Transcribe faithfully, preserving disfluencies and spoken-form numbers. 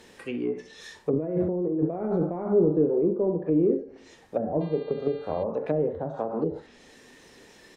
creëert. Waarbij je gewoon in de basis een paar honderd euro inkomen creëert, waar je altijd op kunt terughouden. Dan kan je gaan starten liggen.